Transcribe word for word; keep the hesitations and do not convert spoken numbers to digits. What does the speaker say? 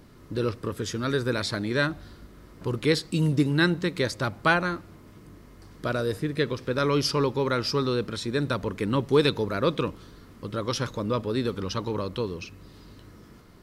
de los profesionales de la sanidad, porque es indignante que hasta para, para decir que Cospedal hoy solo cobra el sueldo de presidenta porque no puede cobrar otro. Otra cosa es cuando ha podido, que los ha cobrado todos.